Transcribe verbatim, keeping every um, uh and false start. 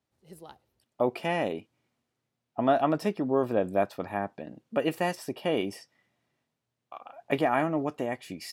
his life. Okay. I'm gonna, I'm gonna take your word for that if that's what happened. But if that's the case, uh, again, I don't know what they actually